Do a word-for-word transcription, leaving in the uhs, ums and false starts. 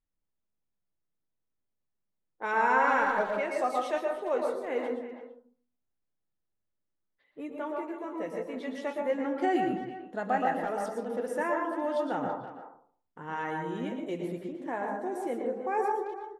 Ah, é o quê? Só se o chefe for, isso mesmo. Então, o que que acontece? Aí tem dia que o chefe dele não quer ir trabalhar. Fala segunda-feira assim, ah, não vou hoje não. Aí ele fica em casa. Então, assim, ele quase.